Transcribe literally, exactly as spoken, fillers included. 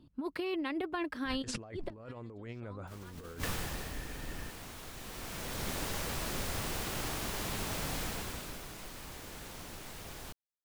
मूंखे नंढपण खां ई It's like blood on the wing of a hummingbird.